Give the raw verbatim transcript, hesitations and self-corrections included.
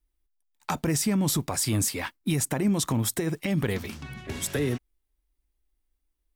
Apreciamos su paciencia y estaremos con usted en breve. Usted